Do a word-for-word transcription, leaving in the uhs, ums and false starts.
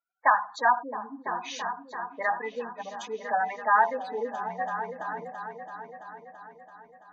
Caccia piani di pesci, che rappresentano circa la metà del suo regime alimentare.